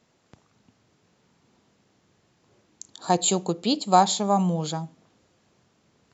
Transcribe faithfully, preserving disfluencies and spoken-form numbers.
хочу купить вашего мужа